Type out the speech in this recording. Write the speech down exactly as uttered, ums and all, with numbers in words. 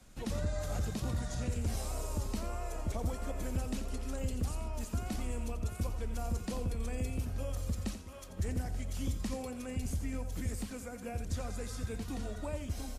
I can book a change. I wake up and I look at lanes. This the pen, motherfucker, not a bowling lane. And I can keep going lane, still pissed, cause I got a charge they should've threw away.